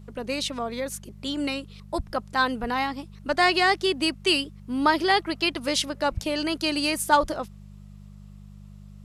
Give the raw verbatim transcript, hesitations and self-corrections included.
प्रदेश warriors की team ने उप कप्तान बनाया है। बताया गया कि दीप्ति महिला क्रिकेट विश्व कप खेलने के लिए साउथ